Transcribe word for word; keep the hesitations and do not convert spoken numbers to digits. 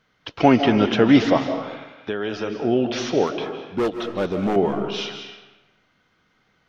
point in the Tarifa, there is an old fort built by the Moors.